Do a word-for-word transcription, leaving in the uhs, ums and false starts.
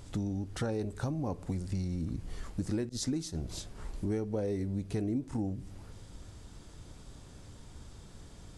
to try and come up with the with legislations whereby we can improve